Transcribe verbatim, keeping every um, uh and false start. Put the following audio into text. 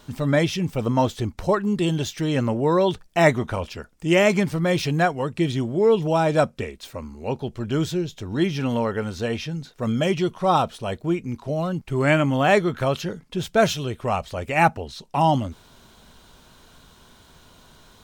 Information for the most important industry in the world, agriculture. The Ag Information Network gives you worldwide updates from local producers to regional organizations, from major crops like wheat and corn to animal agriculture to specialty crops like apples, almonds.